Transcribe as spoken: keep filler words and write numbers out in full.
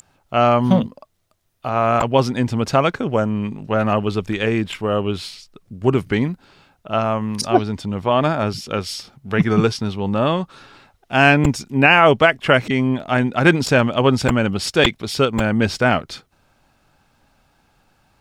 Um, hmm. uh, I wasn't into Metallica when when I was of the age where I was would have been. Um, I was into Nirvana, as as regular listeners will know. And now backtracking, I, I didn't say I wouldn't say I made a mistake, but certainly I missed out.